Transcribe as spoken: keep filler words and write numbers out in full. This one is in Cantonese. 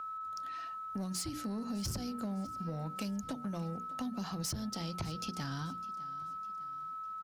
黃師傅去西貢和敬督路幫個後生仔睇跌打